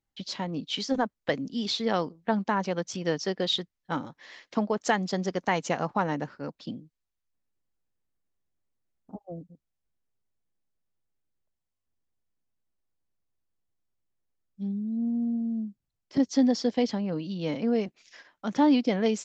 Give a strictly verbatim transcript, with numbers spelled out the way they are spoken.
去参与。其实它本意是要让大家都记得，这个是啊、呃，通过战争这个代价而换来的和平。哦，嗯，这真的是非常有意义耶，因为呃，它有点类似。